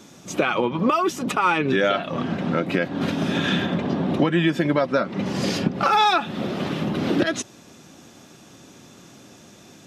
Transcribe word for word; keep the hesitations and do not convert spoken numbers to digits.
It's that one, but most of the time it's yeah. that one. Okay. What did you think about that? Ah, uh, that's